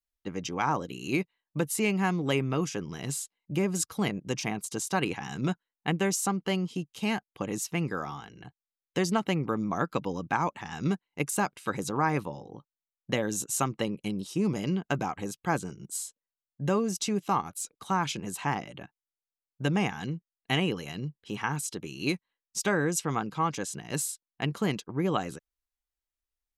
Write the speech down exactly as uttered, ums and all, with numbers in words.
individuality, but seeing him lay motionless gives Clint the chance to study him, and there's something he can't put his finger on. There's nothing remarkable about him except for his arrival. There's something inhuman about his presence. Those two thoughts clash in his head. The man, an alien, he has to be, stirs from unconsciousness, and Clint realizes